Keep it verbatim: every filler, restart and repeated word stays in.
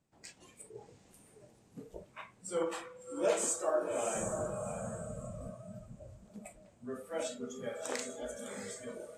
So let's start by refreshing what you guys just have to understand.